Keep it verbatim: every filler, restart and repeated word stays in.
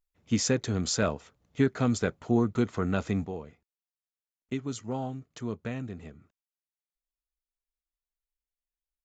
He said to himself, "Here comes that poor good-for-nothing boy. It was wrong to abandon him."